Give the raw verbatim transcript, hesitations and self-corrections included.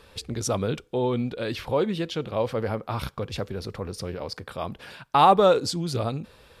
gesammelt und äh, ich freue mich jetzt schon drauf, weil wir haben, ach Gott, ich habe wieder so tolles Zeug ausgekramt. Aber Susan,